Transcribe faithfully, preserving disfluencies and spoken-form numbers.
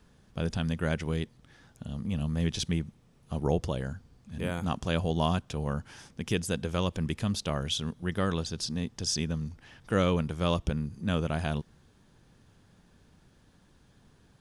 by the time they graduate, um, you know, maybe just be a role player and yeah. not play a whole lot, or the kids that develop and become stars. Regardless, it's neat to see them grow and develop and know that I had